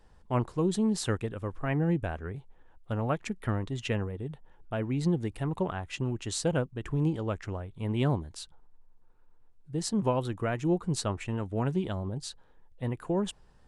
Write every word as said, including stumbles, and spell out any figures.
On closing the circuit of a primary battery, an electric current is generated by reason of the chemical action which is set up between the electrolyte and the elements. This involves a gradual consumption of one of the elements and a corresponding